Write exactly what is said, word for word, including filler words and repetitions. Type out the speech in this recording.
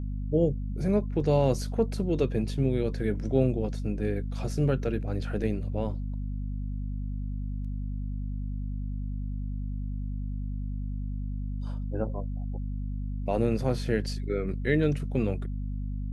오, 생각보다 스쿼트보다 벤치 무게가 되게 무거운 것 같은데 가슴 발달이 많이 잘 돼 있나 봐. 대단하다. 나는 사실 지금 일 년 조금 넘게